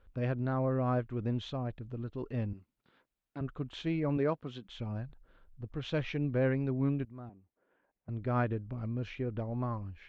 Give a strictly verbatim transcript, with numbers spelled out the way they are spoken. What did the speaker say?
They had now arrived within sight of the little inn, and could see on the opposite side the procession bearing the wounded man, and guided by Monsieur d'Arminges.